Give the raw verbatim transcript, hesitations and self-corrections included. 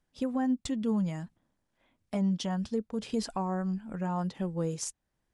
He went to Dunya and gently put his arm around her waist.